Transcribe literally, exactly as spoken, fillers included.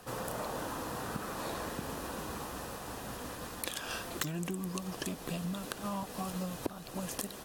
Gonna do a road trip in my car all over West